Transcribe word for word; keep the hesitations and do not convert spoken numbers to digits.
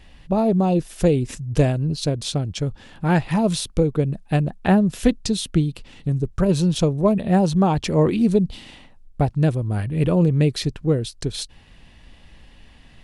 "By my faith, then," said Sancho, "I have spoken, and am fit to speak in the presence of one as much, or even... But never mind, it only makes it worse to...